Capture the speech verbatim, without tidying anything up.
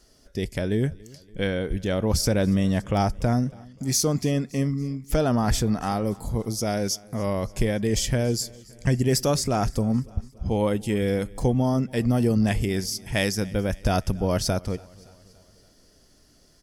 elő, ugye a rossz eredmények láttán. Viszont én, én felemáson állok hozzá ez a kérdéshez. Egyrészt azt látom, hogy Koeman egy nagyon nehéz helyzetbe vette át a Barszát, hogy